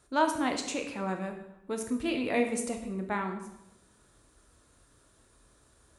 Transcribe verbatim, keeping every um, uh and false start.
Last night's trick, however, was completely overstepping the bounds.